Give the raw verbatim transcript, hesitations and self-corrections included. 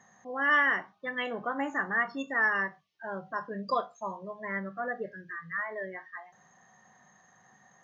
เพราะว่ายังไงหนูก็ไม่สามารถที่จะเอ่อฝ่าฝืนกฎของโรงแรมแล้วก็ระเบียบต่างๆได้เลยอะค่ะ